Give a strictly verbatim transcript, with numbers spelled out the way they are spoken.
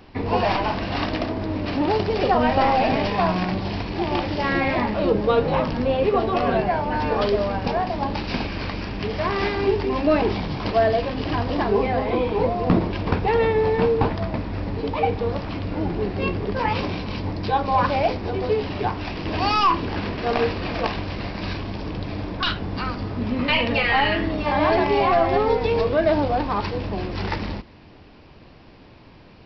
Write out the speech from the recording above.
Qua lấy con thăm cái thằng kia này. Cho con thế. Anh nhà. Bữa nay hơi hỏi học của phụ.